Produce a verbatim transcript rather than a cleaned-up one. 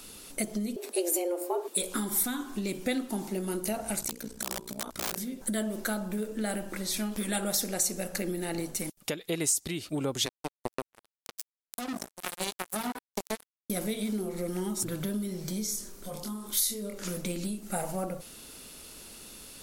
ethnique et xénophobe. Et enfin, les peines complémentaires, article trente-trois, prévu dans le cadre de la répression de la loi sur la cybercriminalité. Quel est l'esprit ou l'objet? Il y avait une ordonnance de deux mille dix portant sur le délit par voie de